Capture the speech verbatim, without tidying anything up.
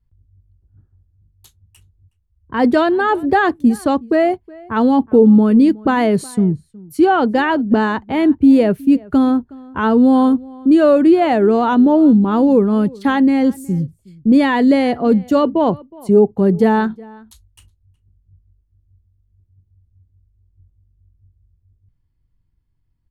Àjọ NAFDAC sọ pé àwọn kò mọ̀ nípa ẹ̀sùn tí ọ̀gá àgbà N P F fi kan àwọn ní orí ẹ̀rọ amóhùnmáwòrán Channels ní alẹ́ Ọjọ́bọ̀ tí ó kọjá.